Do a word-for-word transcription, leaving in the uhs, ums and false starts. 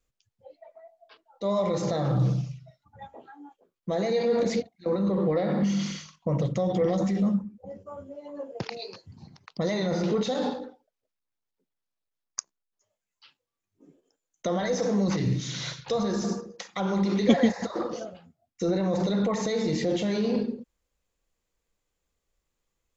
Todo restado. ¿Vale? ¿Hay algo que sí logró incorporar contra todo pronóstico? ¿Vale? ¿Nos escucha? Tomaré eso como un sí. Entonces, al multiplicar esto, tendremos tres por seis, dieciocho ahí.